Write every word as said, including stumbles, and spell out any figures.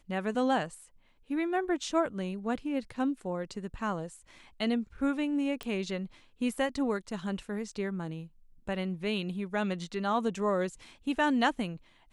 Nevertheless, he remembered shortly what he had come for to the palace, and improving the occasion, he set to work to hunt for his dear money. But in vain he rummaged in all the drawers, he found nothing,